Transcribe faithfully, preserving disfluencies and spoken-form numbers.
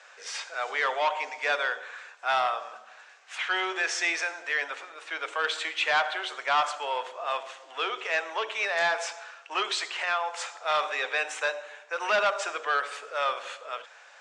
Uh, we are walking together um, through this season, during the, through the first two chapters of the Gospel of, of Luke, and looking at Luke's account of the events that, that led up to the birth of, of